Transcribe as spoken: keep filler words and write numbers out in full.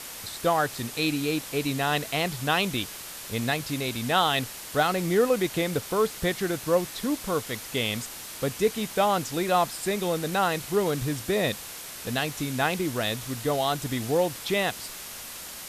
starts in eighty-eight, eighty-nine, and ninety. In nineteen eighty-nine, Browning nearly became the first pitcher to throw two perfect games, but Dickie Thon's leadoff single in the ninth ruined his bid. The nineteen ninety Reds would go on to be world champs.